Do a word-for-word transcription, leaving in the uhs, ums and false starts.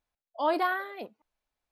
โอ๊ยได้